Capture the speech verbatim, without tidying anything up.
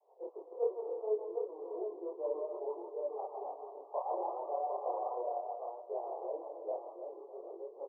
Vor allem